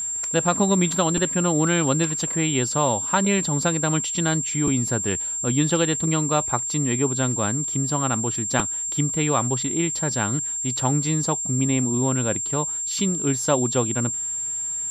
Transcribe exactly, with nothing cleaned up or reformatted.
네, 박홍근 민주당 원내대표는 오늘 원내대책회의에서 한일 정상회담을 추진한 주요 인사들 어, 윤석열 대통령과 박진 외교부 장관, 김성한 안보실장, 김태효 안보실 일 차장, 정진석 국민의힘 의원을 가리켜 신을사오적이라는